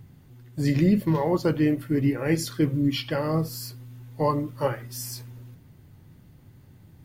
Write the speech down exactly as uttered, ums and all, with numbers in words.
Sie liefen außerdem für die Eisrevue Stars on Ice.